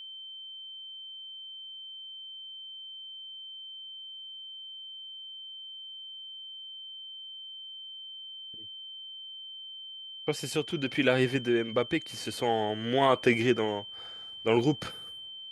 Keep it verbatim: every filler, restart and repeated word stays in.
Je pense que c'est surtout depuis l'arrivée de Mbappé qu'ils se sont moins intégrés dans, dans le groupe.